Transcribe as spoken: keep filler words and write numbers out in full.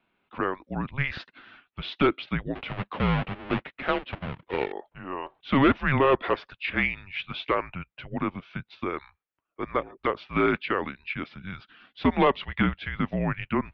background, or at least the steps they want to record and make accountable are. Yeah. So every lab has to change the standard to whatever fits them. And that, that's their challenge, yes it is. Some labs we go to, they've already done